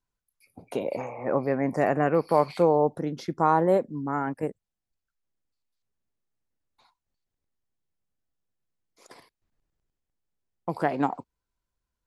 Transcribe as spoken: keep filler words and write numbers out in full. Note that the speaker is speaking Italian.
che eh, ovviamente è l'aeroporto principale, ma anche ok, no,